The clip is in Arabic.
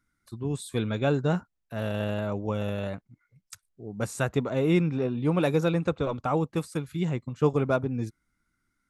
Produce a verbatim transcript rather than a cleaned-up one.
تدوس في المجال ده. آه و وبس هتبقى ايه، اليوم الاجازه اللي انت بتبقى متعود تفصل فيه هيكون شغل بقى بالنسبه